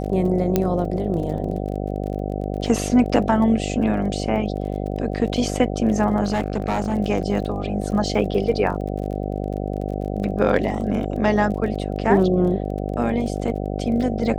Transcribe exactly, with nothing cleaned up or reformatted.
yenileniyor olabilir mi yani? Kesinlikle ben onu düşünüyorum. Şey, böyle kötü hissettiğim zaman özellikle bazen geceye doğru insana şey gelir ya, bir böyle hani melankoli çöker. Hı-hı. Öyle hissettiğimde direkt